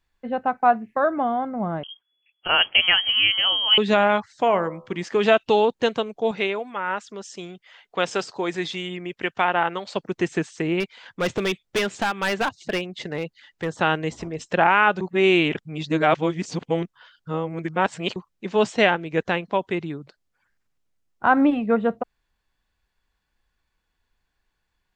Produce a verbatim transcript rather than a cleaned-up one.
já tá quase formando, ai. Ah, tem a- Eu já formo, por isso que eu já tô tentando correr ao máximo, assim, com essas coisas de me preparar não só para o T C C, mas também pensar mais à frente, né? Pensar nesse mestrado, ver, me desligar, vou isso bom, muito bastante. E você, amiga, tá em qual período? Amiga, eu já tô